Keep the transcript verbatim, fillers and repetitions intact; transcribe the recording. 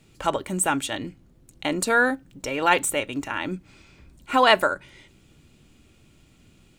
public consumption. Enter daylight saving time. However,